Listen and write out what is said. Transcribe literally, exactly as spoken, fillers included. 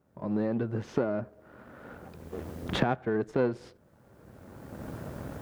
on the end of this uh, chapter. It says,